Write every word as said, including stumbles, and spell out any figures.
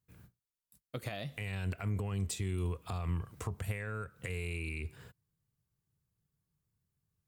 Okay. And I'm going to um, prepare a